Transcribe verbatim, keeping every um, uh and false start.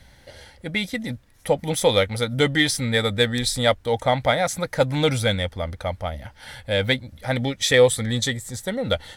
Ya bir iki değil. Toplumsal olarak mesela De Beers'in ya da De Beers'in yaptığı o kampanya aslında kadınlar üzerine yapılan bir kampanya. Ee, ve hani bu şey olsun, linçe gitsin istemiyorum da